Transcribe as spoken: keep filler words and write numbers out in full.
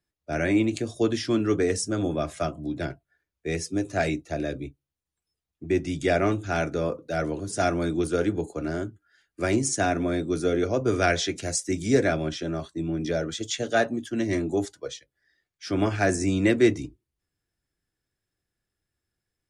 برای اینی که خودشون رو به اسم موفق بودن، به اسم تایید طلبی به دیگران پردا در واقع سرمایه گذاری بکنن و این سرمایه گذاری ها به ورشکستگی روانشناختی منجر بشه، چقدر میتونه هنگفت باشه. شما هزینه بدی،